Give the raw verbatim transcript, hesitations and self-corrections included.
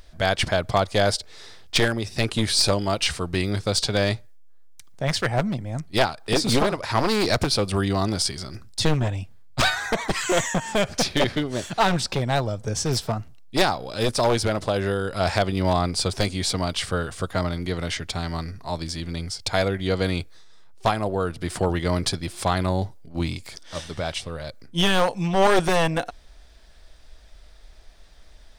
Batchpad Podcast. Jeremy, thank you so much for being with us today. Thanks for having me, man. Yeah. It, you had, how many episodes were you on this season? Too many. Too many. I'm just kidding. I love this. This is fun. Yeah, it's always been a pleasure uh, having you on. So thank you so much for, for coming and giving us your time on all these evenings. Tyler, do you have any final words before we go into the final week of The Bachelorette? You know, more than